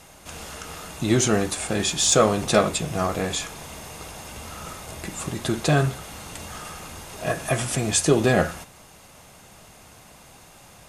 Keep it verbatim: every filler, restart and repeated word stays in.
The user interface is so intelligent nowadays. forty-two ten, and everything is still there.